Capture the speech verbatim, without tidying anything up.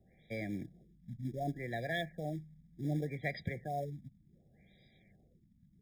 Eh, amplio el abrazo, un hombre que se ha expresado